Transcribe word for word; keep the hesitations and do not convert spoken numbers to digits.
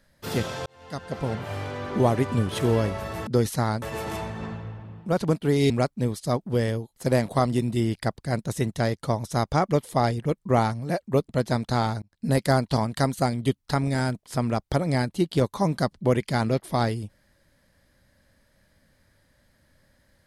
เจ็ดกับกระผมวาริศหนูช่วยโดยสารรัฐมนตรีรัฐนิวเซาท์เวลส์แสดงความยินดีกับการตัดสินใจของสหภาพรถไฟรถรางและรถประจำทางในการถอนคำสั่งหยุดทำงานสำหรับพนักงานที่เกี่ยวข้องกับบริการรถไฟ